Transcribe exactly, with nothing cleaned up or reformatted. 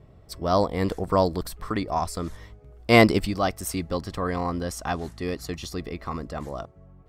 as well, and overall looks pretty awesome. And if you'd like to see a build tutorial on this, I will do it, so just leave a comment down below.